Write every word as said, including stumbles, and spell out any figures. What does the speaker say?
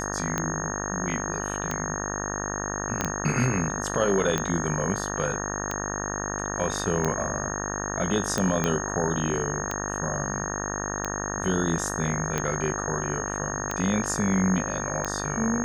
to weightlifting. It's probably what I do the most, but also uh, I'll get some other cardio from various things. Like I'll get cardio from dancing and also